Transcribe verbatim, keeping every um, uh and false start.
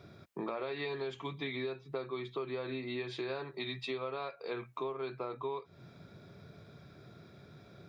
Garaien eskutik idatzitako historiari ihesean iritsi gara elkorretako